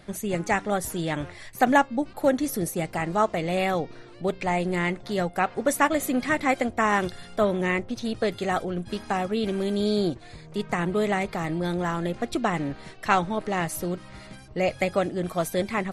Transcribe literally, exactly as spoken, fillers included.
เสียงจากหลอดเสียงสำหรับบุคคลที่สูญเสียการเว้าไปแล้วบทรายงานเกี่ยวกับอุปสรรคและสิ่งท้าทายต่างๆต่องานพิธีเปิดกีฬาโอลิมปิกปารีสในมื้อนี้ติดตามด้วยรายการเมืองลาวในปัจจุบันข่าวฮอบล่าสุดและแต่ก่อนอื่นขอเชิญท่าน